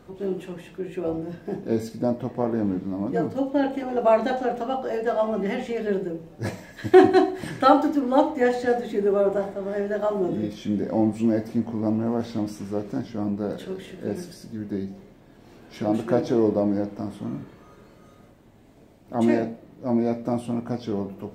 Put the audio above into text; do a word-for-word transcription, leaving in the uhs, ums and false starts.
Mutluyum çok şükür şu anda. Eskiden toparlayamıyordun ama değil ya, mi? Ya toplarken öyle bardaklar, tabak evde kalmadı. Her şeyi kırdım. Tam tutup lap diye aşağı düşüyordu bardak, tabak evde kalmadı. İyi, şimdi omzunu etkin kullanmaya başlamışsın zaten. Şu anda eskisi gibi değil. Şu anda kaç ay oldu ameliyattan sonra? Ameliyat, ameliyattan sonra kaç ay oldu top?